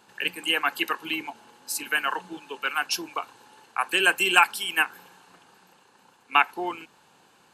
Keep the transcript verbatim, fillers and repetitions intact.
Eric Ndiema chi per primo, Sylvain Rokundo, Bernard Chumba, Abdella Di Lakina, ma con